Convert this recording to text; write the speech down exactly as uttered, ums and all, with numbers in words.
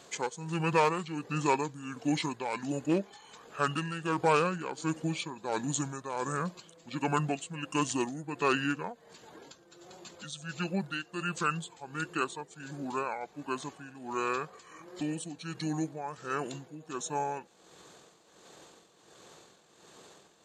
शासन जिम्मेदार है जो इतनी ज्यादा भीड़ को, श्रद्धालुओं को हैंडल नहीं कर पाया, या फिर खुद श्रद्धालु जिम्मेदार हैं? मुझे कमेंट बॉक्स में लिखकर जरूर बताइएगा। इस वीडियो को देखकर ही फ्रेंड्स हमें कैसा फील हो रहा है, आपको कैसा फील हो रहा है, तो सोचिए जो लोग वहाँ हैं उनको कैसा